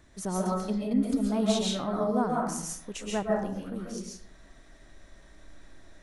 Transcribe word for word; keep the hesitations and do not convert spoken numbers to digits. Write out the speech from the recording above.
result in inflammation of the lungs, which rapidly increase.